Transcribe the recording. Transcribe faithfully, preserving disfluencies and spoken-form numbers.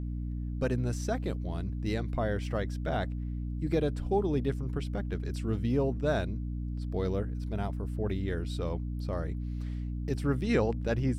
But in the second one, The Empire Strikes Back, you get a totally different perspective. It's revealed then, spoiler, it's been out for forty years, so sorry. It's revealed that he's